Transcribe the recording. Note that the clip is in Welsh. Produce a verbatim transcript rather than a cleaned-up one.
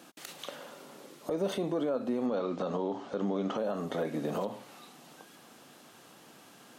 Oeddech chi'n bwriadu ymweld â nhw er mwyn rhoi anrheg iddyn nhw?